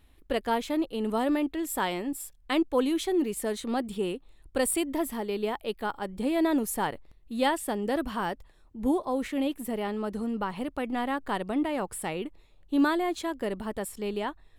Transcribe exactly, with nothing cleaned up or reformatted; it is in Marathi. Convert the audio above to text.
प्रकाशन environmental science and pollution research मध्ये प्रसिद्ध झालेल्या एका अध्ययनानुसार या संदर्भात भूऔष्णिक झऱ्यांमधून बाहेर पडणारा कार्बन डाय ऑक्साईड हिमालयाच्या गर्भात असलेल्या